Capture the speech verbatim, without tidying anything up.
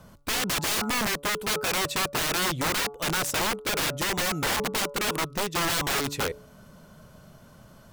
તે બજારનું નેતૃત્વ કરે છે ત્યારે યુરોપ અને સંયુક્ત રાજ્યોમાં નોંધપાત્ર વૃદ્ધિ જોવા મળી છે.